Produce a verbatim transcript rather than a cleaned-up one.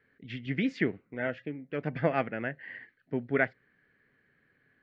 de, de vício, né? Acho que é outra palavra, né? Por, por